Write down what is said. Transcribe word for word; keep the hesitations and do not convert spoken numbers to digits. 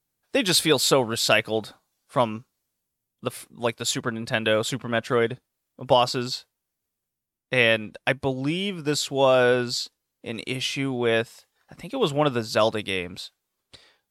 they just feel so recycled from the like the Super Nintendo, Super Metroid bosses. And I believe this was an issue with, I think it was one of the Zelda games,